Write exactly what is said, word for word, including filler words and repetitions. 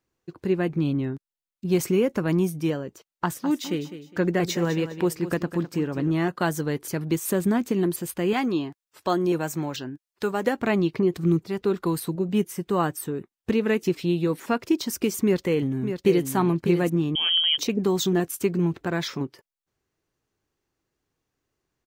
к приводнению. Если этого не сделать, а случай, а случай когда, когда человек, человек после катапультирования оказывается в бессознательном состоянии, вполне возможен, то вода проникнет внутрь, только усугубит ситуацию, превратив ее в фактически смертельную. смертельную. Перед самым приводнением человек должен отстегнуть парашют.